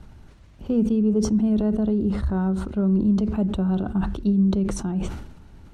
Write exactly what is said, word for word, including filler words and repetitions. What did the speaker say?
Heddi bydd y tymheredd ar ei uchaf rhwng un deg pedwar ac un deg saith.